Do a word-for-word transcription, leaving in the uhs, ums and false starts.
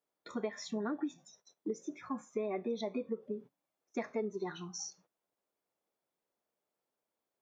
Autre version linguistique, le site français a déjà développé certaines divergences.